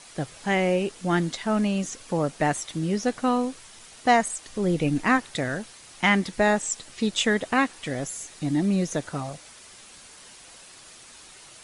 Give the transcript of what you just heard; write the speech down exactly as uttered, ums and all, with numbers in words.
The play won Tonys for Best Musical, Best Leading Actor, and Best Featured Actress in a Musical.